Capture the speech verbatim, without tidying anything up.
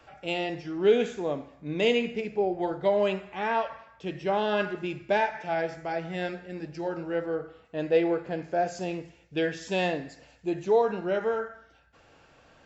and Jerusalem, many people were going out to John to be baptized by him in the Jordan River, and they were confessing their sins. The Jordan River